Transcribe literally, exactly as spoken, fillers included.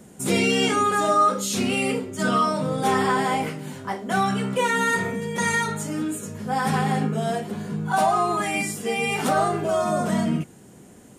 Deal, don't cheat, don't lie. I know you got mountains to climb, but always stay humble and